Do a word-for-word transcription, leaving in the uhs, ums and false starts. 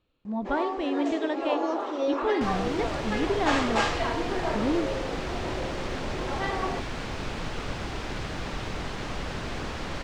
Mobile പേയ്മെന്റുകളൊക്കെ ഇപ്പോൾ നല്ല സ്പീഡിലാണല്ലോ.